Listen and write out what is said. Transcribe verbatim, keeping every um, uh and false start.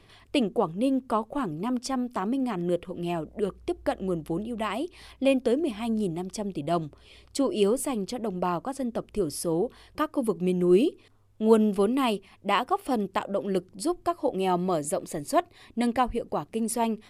Tỉnh Quảng Ninh có khoảng năm trăm tám mươi nghìn lượt hộ nghèo được tiếp cận nguồn vốn ưu đãi lên tới mười hai nghìn năm trăm tỷ đồng, chủ yếu dành cho đồng bào các dân tộc thiểu số, các khu vực miền núi. Nguồn vốn này đã góp phần tạo động lực giúp các hộ nghèo mở rộng sản xuất, nâng cao hiệu quả kinh doanh